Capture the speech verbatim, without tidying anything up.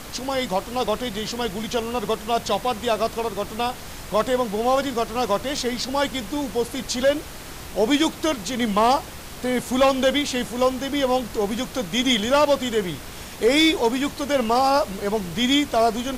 সময় এই ঘটনা ঘটে, যে সময় গুলি চালানোর ঘটনা, চপার দিয়ে আঘাত করার ঘটনা ঘটে এবং বোমাবাজির ঘটনা ঘটে, সেই সময় কিন্তু উপস্থিত ছিলেন অভিযুক্তর যিনি মা তিনি ফুলন দেবী, সেই ফুলন দেবী এবং অভিযুক্ত দিদি লীলাবতী দেবী। এই অভিযুক্তদের মা এবং দিদি তারা দুজন